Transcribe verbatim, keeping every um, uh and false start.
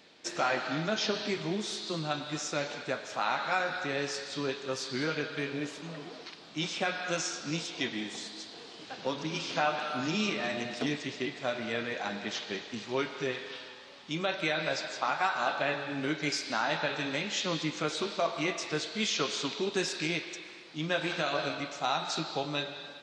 Da immer schon gewusst und haben gesagt, der Pfarrer, der ist zu etwas Höherem berufen. Ich habe das nicht gewusst. Und ich habe nie eine kirchliche Karriere angestrebt. Ich wollte immer gern als Pfarrer arbeiten, möglichst nahe bei den Menschen. Und ich versuche auch jetzt als Bischof, so gut es geht, immer wieder auch in die Pfarren zu kommen